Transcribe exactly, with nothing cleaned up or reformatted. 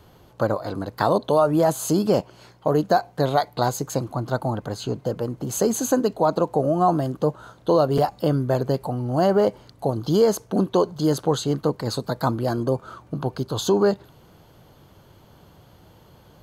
pero el mercado todavía sigue. Ahorita Terra Classic se encuentra con el precio de veintiséis sesenta y cuatro con un aumento todavía en verde con nueve, con diez punto diez por ciento, que eso está cambiando un poquito, sube.